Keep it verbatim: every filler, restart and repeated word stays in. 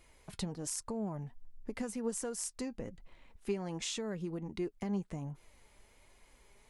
laughed him to scorn because he was so stupid, feeling sure he wouldn't do anything.